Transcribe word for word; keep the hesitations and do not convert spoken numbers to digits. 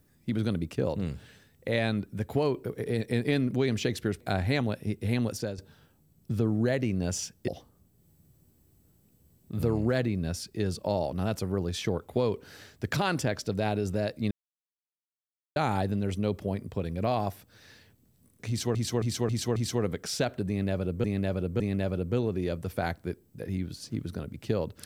He was going to be killed. Mm. And the quote in, in William Shakespeare's uh, Hamlet, Hamlet says, the readiness is all. The mm. readiness is all. Now, that's a really short quote. The context of that is that, you know, die, then there's no point in putting it off. He sort of, he sort of, he sort of, he sort of, he sort of accepted the inevitability, inevitability, inevitability of the fact that, that he was, he was going to be killed.